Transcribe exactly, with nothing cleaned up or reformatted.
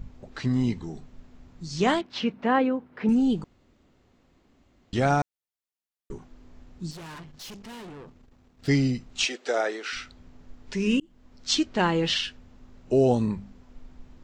Книгу. Я читаю книгу. Я. Я читаю. Ты читаешь. Ты читаешь. Он.